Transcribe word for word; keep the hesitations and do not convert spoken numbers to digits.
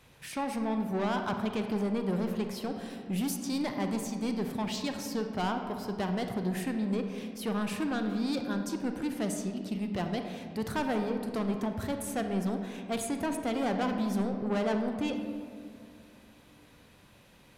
Changement de voie, après quelques années de réflexion, Justine a décidé de franchir ce pas pour se permettre de cheminer sur un chemin de vie un petit peu plus facile qui lui permet de travailler tout en étant près de sa maison. Elle s'est installée à Barbizon où elle a monté